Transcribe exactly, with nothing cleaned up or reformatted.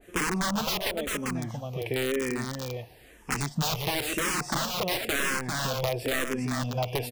pelos namorados também, comandante. Porque a gente não faz filme que é baseado em, na